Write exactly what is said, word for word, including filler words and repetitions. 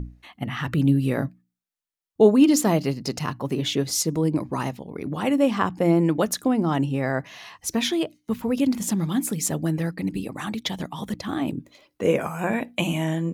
and a Happy New Year. Well, we decided to tackle the issue of sibling rivalry. Why do they happen? What's going on here? Especially before we get into the summer months, Lisa, when they're going to be around each other all the time. They are, and